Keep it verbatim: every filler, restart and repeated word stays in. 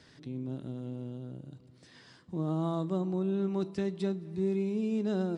وأعظم المتجبرين